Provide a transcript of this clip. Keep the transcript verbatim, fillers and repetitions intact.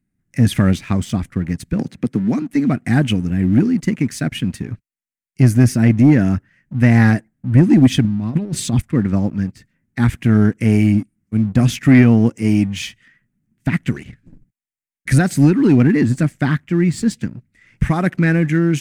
as far as how software gets built. But the one thing about Agile that I really take exception to is this idea that really we should model software development after a industrial age factory. Because that's literally what it is. It's a factory system. Product managers